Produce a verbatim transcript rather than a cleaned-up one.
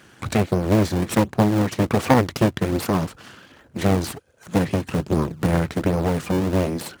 particular reason, to the point where he preferred to keep to himself those that he could not bear to be away from these.